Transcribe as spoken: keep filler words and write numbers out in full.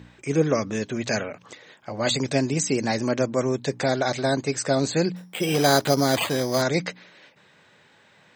ኢሉሎ በትዊተር ዋሽንግተን ዲሲ ናይዝ መደበሩ ትካል አትላንቲክስ ካውንስል ኪላ ቶማስ ዋሪክ